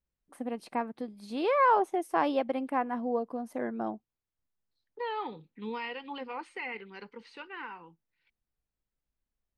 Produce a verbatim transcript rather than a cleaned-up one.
Você praticava todo dia ou você só ia brincar na rua com seu irmão? Não, não era, não levava a sério, não era profissional.